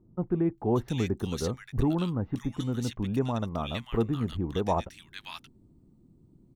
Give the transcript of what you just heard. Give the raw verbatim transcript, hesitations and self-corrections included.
ഭ്രൂണത്തിലെ കോശമെടുക്കുന്നത് ഭ്രൂണം നശിപ്പിക്കുന്നതിന് തുല്യമാണെന്നാണ് പ്രതിനിധിയുടെ വാദം.